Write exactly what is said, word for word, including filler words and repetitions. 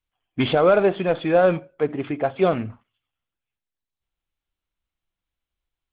Villaverde es una ciudad en petrificación.